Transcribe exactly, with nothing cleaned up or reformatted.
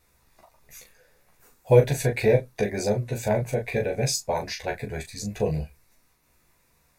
Heute verkehrt der gesamte Fernverkehr der Westbahnstrecke durch diesen Tunnel.